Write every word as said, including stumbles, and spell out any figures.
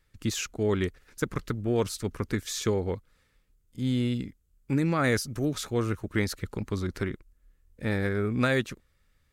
якійсь школі. Це протиборство проти всього. І немає двох схожих українських композиторів. Навіть